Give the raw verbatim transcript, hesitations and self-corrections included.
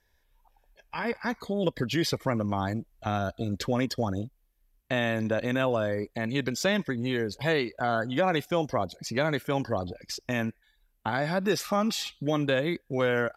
I, I called a producer friend of mine uh, in twenty twenty and uh, in L A, and he had been saying for years, hey, uh, you got any film projects? You got any film projects? And I had this hunch one day where